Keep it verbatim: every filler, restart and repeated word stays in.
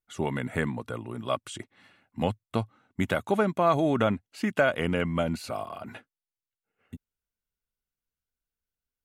Suomen hemmotelluin lapsi. Motto, mitä kovempaa huudan, sitä enemmän saan.